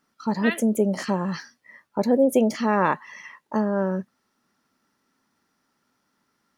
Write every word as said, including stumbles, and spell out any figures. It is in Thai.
ขอโทษจริง ๆ ค่ะ ขอโทษจริง ๆ ค่ะ เอ่อ